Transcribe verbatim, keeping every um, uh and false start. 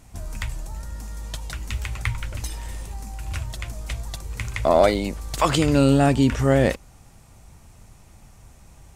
Oh, you fucking laggy prick.